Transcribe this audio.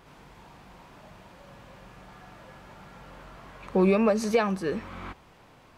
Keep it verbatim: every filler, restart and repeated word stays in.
我原本是这样子。